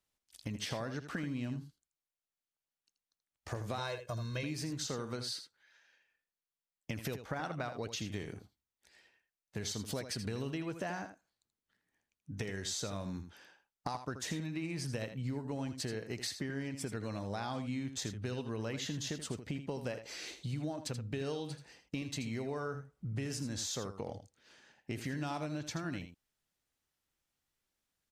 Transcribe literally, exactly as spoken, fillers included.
and charge a premium, provide amazing service, and feel proud about what you do. There's some flexibility with that. There's some opportunities that you're going to experience that are going to allow you to build relationships with people that you want to build into your business circle. If you're not an attorney,